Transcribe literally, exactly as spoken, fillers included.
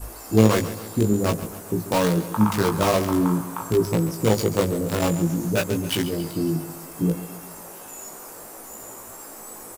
willing giving up as far as future value based on the skill set that they have? Is that industry going to, you know,